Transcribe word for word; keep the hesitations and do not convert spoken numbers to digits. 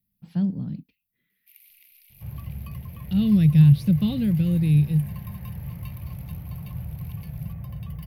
felt like. Oh my gosh, the vulnerability is